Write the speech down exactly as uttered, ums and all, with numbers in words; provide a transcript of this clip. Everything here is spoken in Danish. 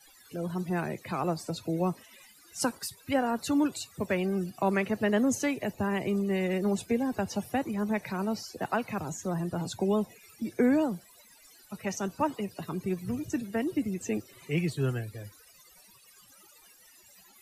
glad ham her, Carlos, der scorer, så bliver der tumult på banen, og man kan blandt andet se, at der er en, øh, nogle spillere, der tager fat i ham her, Carlos Alcaraz, hedder han, der har scoret, i øret, og kaster en bold efter ham. Det er jo fuldstændig vanvittige ting. Ikke i Sydamerika.